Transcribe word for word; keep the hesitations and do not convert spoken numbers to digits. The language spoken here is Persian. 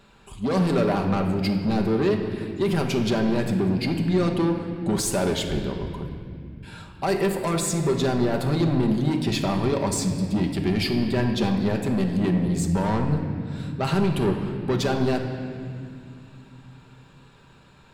یا هلال احمر وجود نداره، یک همچون جمعیتی به وجود بیاد و گسترش پیدا بکنه. آی اف آر سی با جمعیت‌های ملی کشورهای آسیب دیده که بهشون میگن جمعیت ملی میزبان و همینطور با جمعیت